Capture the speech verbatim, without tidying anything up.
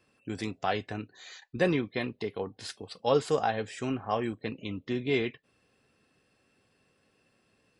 using Python, then you can take out this course. Also, I have shown how you can integrate